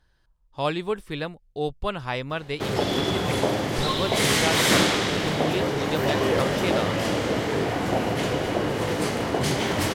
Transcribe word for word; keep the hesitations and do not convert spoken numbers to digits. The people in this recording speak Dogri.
हालीवुड फिल्म ओपनहाइमर दे इक गीतै च भगवद गीता दी शमूलियत मूजब लक्ष्य दा